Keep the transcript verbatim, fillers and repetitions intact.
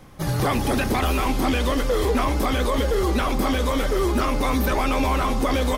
Come to the para, now I'm coming, now I'm coming, now I'm coming, now I'm coming, now I'm coming,